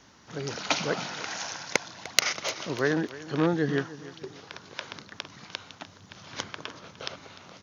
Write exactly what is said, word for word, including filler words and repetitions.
Right here. Right. Oh, right in, come under here.